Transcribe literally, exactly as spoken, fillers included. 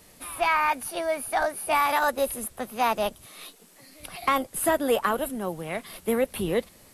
Sad. She was so sad. Oh, this is pathetic. And suddenly, out of nowhere, there appeared